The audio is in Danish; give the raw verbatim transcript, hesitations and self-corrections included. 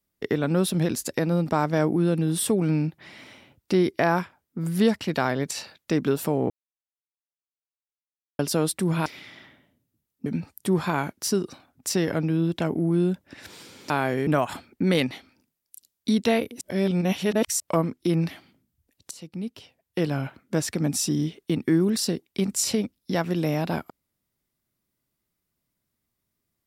eller noget som helst andet end bare at være ude og nyde solen. Det er virkelig dejligt, det er blevet forår. Altså også, du har, du har tid til at nyde derude. Nå, men i dag er det om en teknik, eller hvad skal man sige, en øvelse, en ting, jeg vil lære dig